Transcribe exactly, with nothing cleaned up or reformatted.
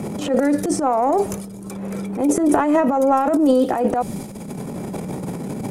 sugars dissolve. And since I have a lot of meat, I double